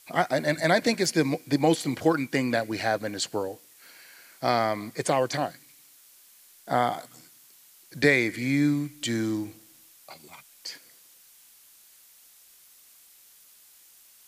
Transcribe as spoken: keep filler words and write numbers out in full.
I, and, and I think it's the, the most important thing that we have in this world. Um, it's our time. Uh, Dave, you do a lot.